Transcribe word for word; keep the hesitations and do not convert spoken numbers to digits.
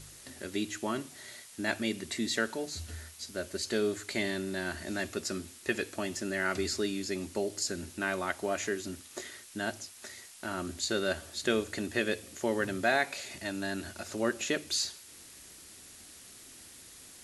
of each one, and that made the two circles so that the stove can, uh, and I put some pivot points in there, obviously using bolts and nylock washers and nuts. Um, so the stove can pivot forward and back, and then athwart ships.